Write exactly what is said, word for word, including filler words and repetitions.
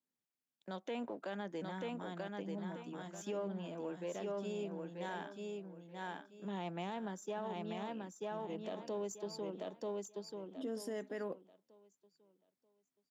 No tengo ganas de no nada, tengo ma, ganas no tengo de nada, motivación ni de volver al gym, volver al gym, ni nada. Ma, me da demasiado, ma, me da demasiado intentar todo esto sola, todo esto sola. Yo sé, pero